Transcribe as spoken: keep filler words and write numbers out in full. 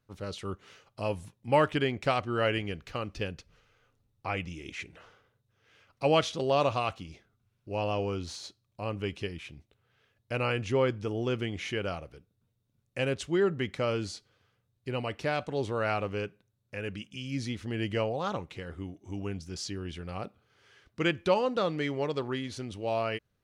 professor of marketing, copywriting, and content ideation. I watched a lot of hockey while I was on vacation, and I enjoyed the living shit out of it. And it's weird because, you know, my Capitals are out of it, and it'd be easy for me to go, well, I don't care who, who wins this series or not. But it dawned on me one of the reasons why